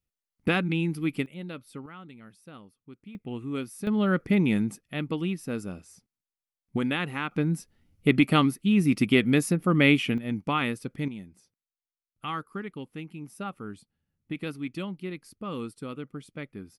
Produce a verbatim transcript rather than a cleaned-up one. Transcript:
That means we can end up surrounding ourselves with people who have similar opinions and beliefs as us. When that happens, it becomes easy to get misinformation and biased opinions. Our critical thinking suffers because we don't get exposed to other perspectives.